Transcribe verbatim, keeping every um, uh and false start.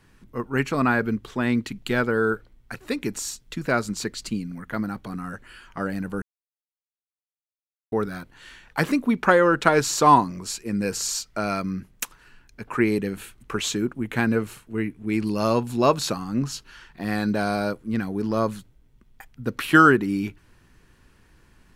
Rachel and I have been playing together. I think it's two thousand sixteen. We're coming up on our, our anniversary for that. I think we prioritize songs in this um, a creative pursuit. We kind of we we love love songs, and uh, you know we love the purity